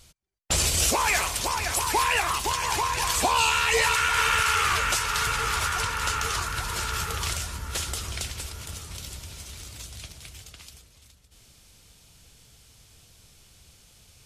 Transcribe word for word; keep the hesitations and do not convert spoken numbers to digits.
Fire! Fire! Fire! Fire!